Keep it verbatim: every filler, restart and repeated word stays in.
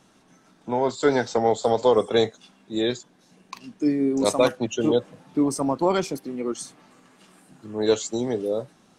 Ну вот сегодня самого Самотора тренинг есть. Ты у а Само... так ничего ты, нет. Ты у Самотора сейчас тренируешься? Ну я же с ними, да.